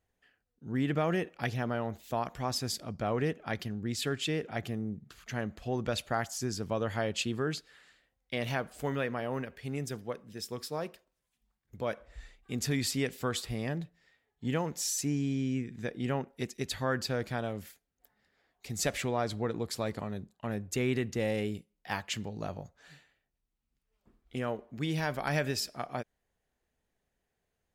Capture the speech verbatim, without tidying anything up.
read about it. I can have my own thought process about it. I can research it. I can try and pull the best practices of other high achievers and have formulate my own opinions of what this looks like. But until you see it firsthand, you don't see that you don't, it's, it's hard to kind of conceptualize what it looks like on a, on a day-to-day actionable level. You know, we have, I have this, uh,